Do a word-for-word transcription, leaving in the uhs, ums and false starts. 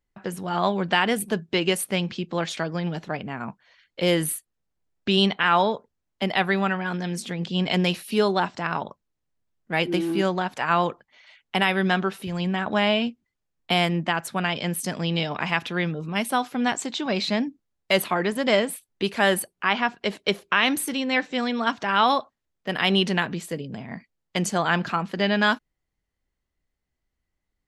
as well, where that is the biggest thing people are struggling with right now, is being out and everyone around them is drinking and they feel left out, right? Mm. They feel left out. And I remember feeling that way. And that's when I instantly knew I have to remove myself from that situation, as hard as it is, because I have, if, if I'm sitting there feeling left out, then I need to not be sitting there until I'm confident enough